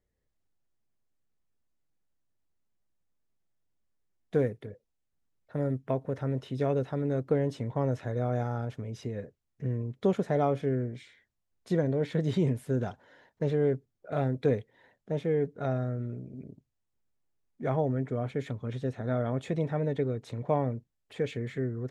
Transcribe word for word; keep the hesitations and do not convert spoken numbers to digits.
对对，他们包括他们提交的他们的个人情况的材料呀，什么一些，嗯，多数材料是是基本都是涉及隐私的，但是，嗯，对，但是，嗯，然后我们主要是审核这些材料，然后确定他们的这个情况确实是如